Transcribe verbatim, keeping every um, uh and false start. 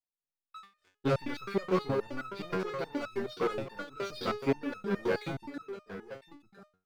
La filosofía postmoderna tiene en cuenta relaciones con la literatura social de la teoría crítica.